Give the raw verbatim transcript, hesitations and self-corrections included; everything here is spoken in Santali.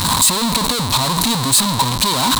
सेवन करते भारतीय दिसम गणकेया